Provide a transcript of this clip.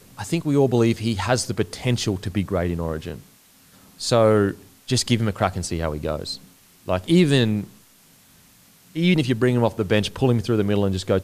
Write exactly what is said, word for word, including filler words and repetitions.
I think we all believe he has the potential to be great in Origin. So just give him a crack and see how he goes. Like even, even if you bring him off the bench, pull him through the middle and just go